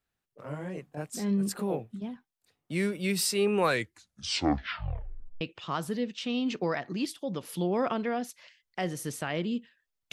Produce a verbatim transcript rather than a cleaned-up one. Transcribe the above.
All right, that's and, that's cool. Yeah. You you seem like such make positive change, or at least hold the floor under us as a society